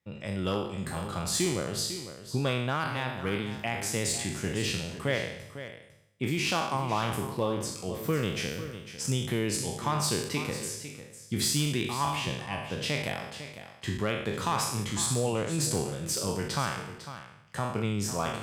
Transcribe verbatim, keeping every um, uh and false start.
and low-income consumers who may not have ready access to traditional credit. If you shop online for clothes or furniture, sneakers or concert tickets, you've seen the option at the checkout to break the cost into smaller installments over time. Companies like